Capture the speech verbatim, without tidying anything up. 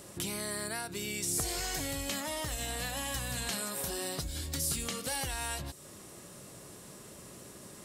Can I be selfish? It's you that I